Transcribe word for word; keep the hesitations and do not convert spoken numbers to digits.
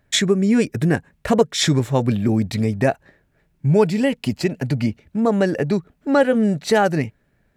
ꯁꯨꯕ ꯃꯤꯑꯣꯏ ꯑꯗꯨꯅ ꯊꯕꯛ ꯁꯨꯕ ꯐꯥꯎꯕ ꯂꯣꯏꯗ꯭ꯔꯤꯉꯩꯗ ꯃꯣꯗ꯭ꯌꯨꯂꯔ ꯀꯤꯆꯟ ꯑꯗꯨꯒꯤ ꯃꯃꯜ ꯑꯗꯨ ꯃꯔꯝ ꯆꯥꯗꯅ